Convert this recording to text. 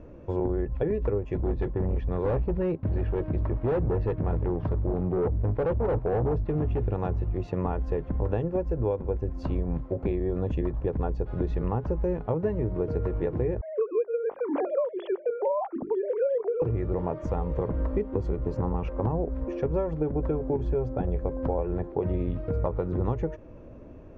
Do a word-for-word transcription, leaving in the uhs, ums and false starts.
А вітер очікується північно-західний зі швидкістю п'ять-десять метрів у секунду. Температура по області вночі тринадцять-вісімнадцять, вдень двадцять два - двадцять сім. У Києві вночі від п'ятнадцяти до сімнадцяти, а вдень від двадцяти п'яти. Гідрометцентр. Підписуйтесь на наш канал, щоб завжди бути в курсі останніх актуальних подій. Ставте дзвіночок.